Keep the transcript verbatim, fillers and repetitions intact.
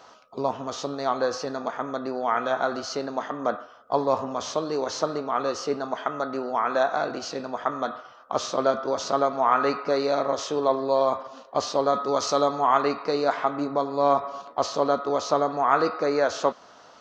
Allahumma salli ala sayyidina Muhammad wa ala ali sayyidina Muhammad. Allahumma salli wa sallim ala sayyidina Muhammad wa ala ali sayyidina Muhammad. Assalatu wassalamu alaika ya Rasulullah. Assalatu wassalamu alaika ya Habiballah. Assalatu wassalamu alaika ya Sob.